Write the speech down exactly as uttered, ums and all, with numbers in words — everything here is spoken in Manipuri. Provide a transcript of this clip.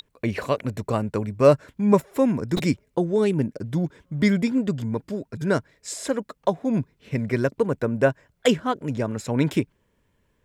ꯑꯩꯍꯥꯛꯅ ꯗꯨꯀꯥꯟ ꯇꯧꯔꯤꯕ ꯃꯐꯝ ꯑꯗꯨꯒꯤ ꯑꯋꯥꯏꯃꯟ ꯑꯗꯨ ꯕꯤꯜꯗꯤꯡꯗꯨꯒꯤ ꯃꯄꯨ ꯑꯗꯨꯅ ꯁꯔꯨꯛ ꯑꯍꯨꯝ ꯍꯦꯟꯒꯠꯂꯛꯄ ꯃꯇꯝꯗ ꯑꯩꯍꯥꯛꯅ ꯌꯥꯝꯅ ꯁꯥꯎꯅꯤꯡꯈꯤ ꯫